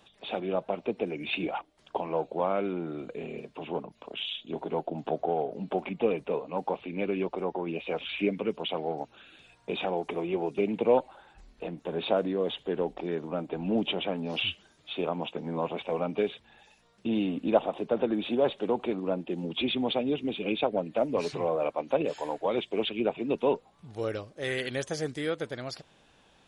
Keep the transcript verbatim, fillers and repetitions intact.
salió la parte televisiva, con lo cual, eh, pues bueno, pues yo creo que un poco, un poquito de todo, ¿no? Cocinero yo creo que voy a ser siempre, pues algo, es algo que lo llevo dentro. Empresario, espero que durante muchos años sigamos teniendo restaurantes. Y, y la faceta televisiva espero que durante muchísimos años me sigáis aguantando al otro lado de la pantalla, con lo cual espero seguir haciendo todo. Bueno, eh, en este sentido te tenemos que